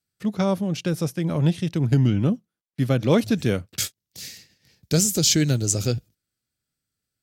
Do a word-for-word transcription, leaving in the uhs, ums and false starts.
Flughafen und stellst das Ding auch nicht Richtung Himmel, ne? Wie weit leuchtet der? Das ist das Schöne an der Sache.